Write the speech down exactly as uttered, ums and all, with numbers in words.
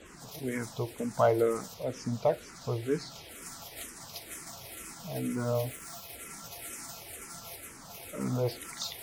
we have to compile a, a syntax for this, and uh, let's